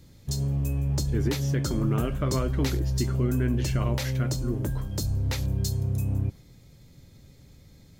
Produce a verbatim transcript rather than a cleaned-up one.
Der Sitz der Kommunalverwaltung ist die grönländische Hauptstadt Nuuk.